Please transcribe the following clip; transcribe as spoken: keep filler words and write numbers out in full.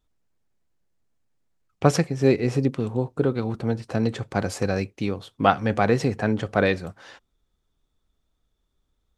Pasa que ese, ese tipo de juegos creo que justamente están hechos para ser adictivos. Va, me parece que están hechos para eso.